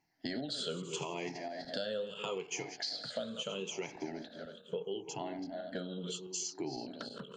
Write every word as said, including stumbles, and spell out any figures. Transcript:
He also tied Dale Hawerchuk's franchise record for all-time goals scored.